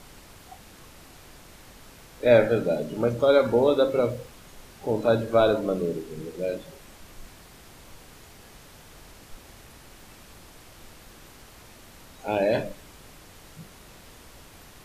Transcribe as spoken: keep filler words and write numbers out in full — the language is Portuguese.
É verdade. Uma história boa dá pra contar de várias maneiras, na verdade. Ah, é?